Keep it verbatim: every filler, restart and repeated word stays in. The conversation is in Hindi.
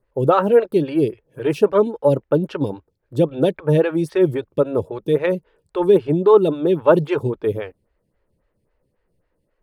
उदाहरण के लिए, ऋषभम और पंचमम जब नटभैरवी से व्युत्पन्न होते हैं तो वे हिन्दोलम में वर्ज्य होते हैं।